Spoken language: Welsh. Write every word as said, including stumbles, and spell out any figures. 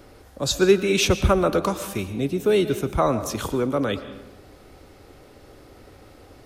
Os fyddi di eisiau panad o goffi, neu di ddweud wrth y plant i chwilio amdana i.